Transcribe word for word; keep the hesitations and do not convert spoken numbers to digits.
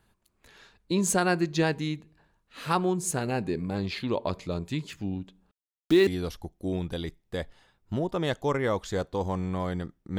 این سند جدید همون سند منشور آتلانتیک بود. Kiitos kun kuuntelitte. Muutamia korjauksia tuohon noin